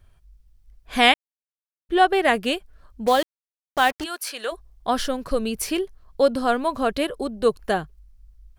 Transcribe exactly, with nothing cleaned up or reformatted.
হ্যাঁ, বিপ্লবের আগে বলশেভিক পার্টিও ছিল অসংখ্য মিছিল ও ধর্মঘটের উদ্যোক্তা।